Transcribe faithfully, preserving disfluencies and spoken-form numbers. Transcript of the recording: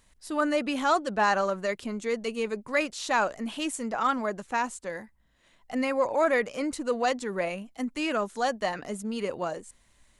So when they beheld the battle of their kindred, they gave a great shout and hastened onward the faster. And they were ordered into the wedge array, and Theodulf led them as meet it was.